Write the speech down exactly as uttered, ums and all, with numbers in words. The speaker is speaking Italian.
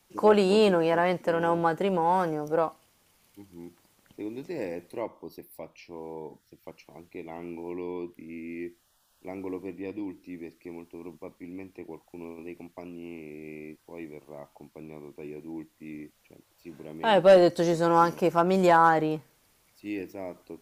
Piccolino, chiaramente non è un matrimonio, però Mhm. Secondo te è troppo se faccio, se faccio anche l'angolo di, l'angolo per gli adulti? Perché molto probabilmente qualcuno dei compagni poi verrà accompagnato dagli adulti, cioè eh, poi hai sicuramente. detto ci sono anche i familiari. Sì, esatto,